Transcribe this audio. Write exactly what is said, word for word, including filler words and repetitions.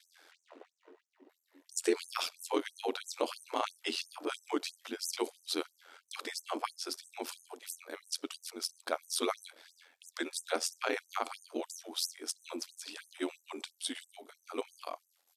Das Thema der achten Folge lautet noch einmal: Ich habe multiple Sklerose. Doch diesmal weiß es die junge Frau, die von M S betroffen ist, noch gar nicht so lange. Ich bin zu Gast bei Mara Rotfuß, die ist fünfundzwanzig Jahre jung und Psychologin. Hallo Mara.